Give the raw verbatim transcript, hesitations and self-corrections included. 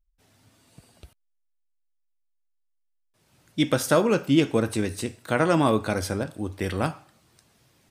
இப்போ ஸ்டவ்வில் தீயை குறைச்சி வச்சு கடலை மாவு கரைசலை ஊற்றிடலாம்.